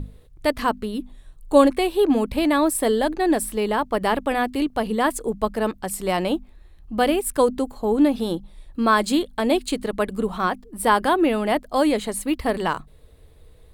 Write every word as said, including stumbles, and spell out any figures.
तथापि, कोणतेही मोठे नाव संलग्न नसलेला पदार्पणातील पहिलाच उपक्रम असल्याने, बरेच कौतुक होऊनही माज़ी अनेक चित्रपटगृहांत जागा मिळवण्यात अयशस्वी ठरला.